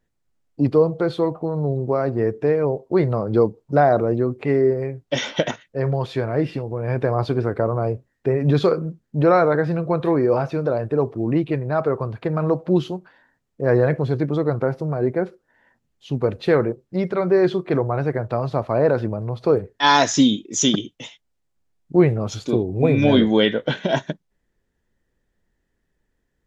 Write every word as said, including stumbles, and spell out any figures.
Y todo empezó con un guayeteo. Uy, no, yo, la verdad, yo quedé emocionadísimo con ese temazo que sacaron ahí. Te- yo, so- yo la verdad casi no encuentro videos así donde la gente lo publique ni nada, pero cuando es que el man lo puso, eh, allá en el concierto y puso a cantar estos maricas, súper chévere. Y tras de eso, que los manes se cantaban zafaderas, y más no estoy. Ah, sí, sí, Uy, no, eso estuvo estuvo muy muy melo. bueno.